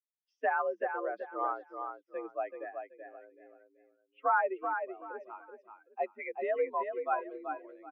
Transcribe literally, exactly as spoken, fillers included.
salads at the restaurant, things like that. Try to eat well. I take a daily multivitamin